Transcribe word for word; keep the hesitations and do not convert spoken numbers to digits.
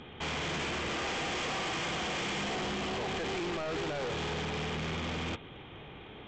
fifteen miles an hour.